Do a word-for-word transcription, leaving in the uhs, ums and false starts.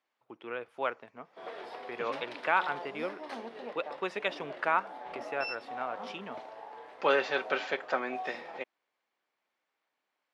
culturales fuertes, ¿no? Pero el K anterior, ¿puede, puede ser que haya un K que sea relacionado a chino? Puede ser perfectamente.